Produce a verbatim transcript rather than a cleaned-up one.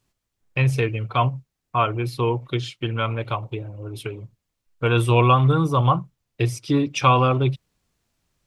En sevdiğim kamp harbi soğuk kış bilmem ne kampı yani öyle söyleyeyim. Böyle zorlandığın zaman eski çağlardaki